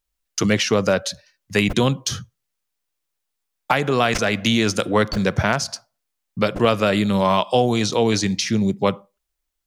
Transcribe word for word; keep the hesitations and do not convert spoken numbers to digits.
to make sure that they don't idolize ideas that worked in the past, but rather, you know, are always, always in tune with what